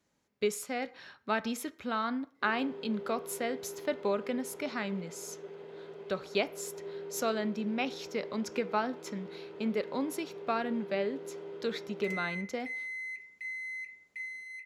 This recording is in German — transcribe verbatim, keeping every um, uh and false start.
Bisher war dieser Plan ein in Gott selbst verborgenes Geheimnis. Doch jetzt sollen die Mächte und Gewalten in der unsichtbaren Welt durch die Gemeinde